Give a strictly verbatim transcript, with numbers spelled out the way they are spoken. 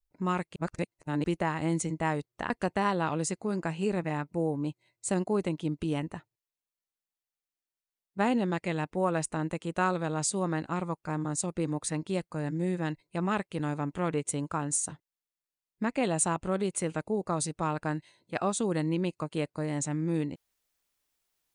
markkinointi pitää ensin täyttää. Vaikka täällä olisi kuinka hirveä buumi, se on kuitenkin pientä. Väinö Mäkelä puolestaan teki talvella Suomen arvokkaimman sopimuksen kiekkoja myyvän ja markkinoivan Prodigyn kanssa. Mäkelä saa Prodigylta kuukausipalkan ja osuuden nimikkokiekkojensa myynnin.